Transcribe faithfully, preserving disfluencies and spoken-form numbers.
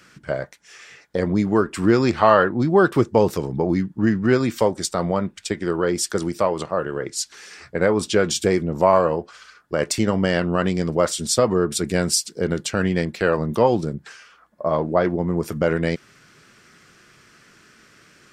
Peck. And we worked really hard. We worked with both of them, but we, we really focused on one particular race because we thought it was a harder race. And that was Judge Dave Navarro, Latino man running in the western suburbs against an attorney named Carolyn Golden, a white woman with a better name.